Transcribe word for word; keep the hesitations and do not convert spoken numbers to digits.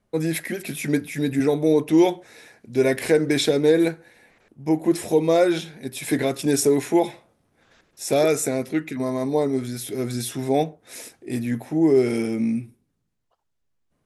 On discute que tu mets, tu mets du jambon autour, de la crème béchamel, beaucoup de fromage et tu fais gratiner ça au four. Ça, c'est un truc que ma maman, elle me faisait, elle faisait souvent. Et du coup, euh,